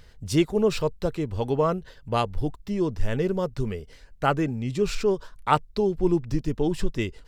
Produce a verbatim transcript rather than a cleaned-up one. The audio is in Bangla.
যে কোনও সত্তাকে ভগবান বা ভক্তি ও ধ্যানের মাধ্যমে তাদের নিজস্ব আত্ম উপলব্ধিতে পৌঁছতে